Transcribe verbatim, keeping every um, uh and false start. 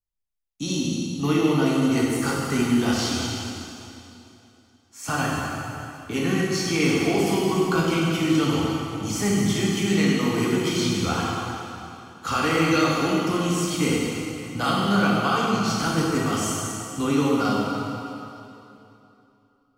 いいのような意味で使っているらしい。さらに エヌエイチケー 放送文化研究所のにせんじゅうきゅうねんのウェブ記事には、カレーが本当に好きで、なんなら毎日食べてますのような